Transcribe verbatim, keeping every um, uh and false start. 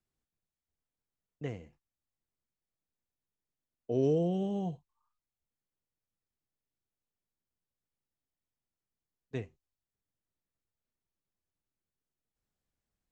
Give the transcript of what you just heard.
네. 오, 네.